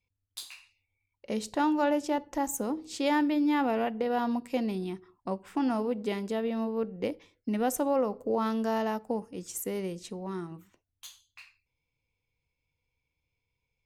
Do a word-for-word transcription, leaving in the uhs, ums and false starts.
Ekitongole kya Taso kiyambye nnyo abalwadde ba Mukenenya okufuna obujjanjabi mu budde ne basobola okuwangaalako ekiseera ekiwanvu.